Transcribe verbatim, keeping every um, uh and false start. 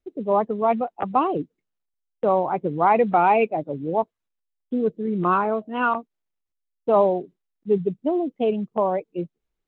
to go. I could ride a bike. So I could ride a bike. I could walk two or three miles now. So the debilitating part is